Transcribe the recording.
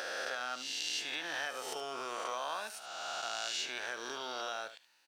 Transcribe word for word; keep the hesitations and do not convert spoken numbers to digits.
Um, she didn't have a four-wheel drive. Uh, she had a little uh,